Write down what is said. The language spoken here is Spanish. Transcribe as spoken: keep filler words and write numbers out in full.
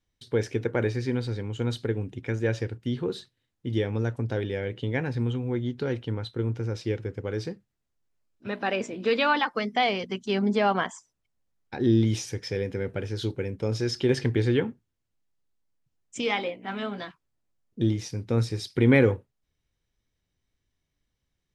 Pues, ¿qué te parece si nos hacemos unas preguntitas de acertijos y llevamos la contabilidad a ver quién gana? Hacemos un jueguito al que más preguntas acierte, ¿te parece? Me parece. Yo llevo la cuenta de, de quién lleva más. Ah, listo, excelente, me parece súper. Entonces, ¿quieres que empiece yo? Sí, dale, dame una. Listo, entonces, primero,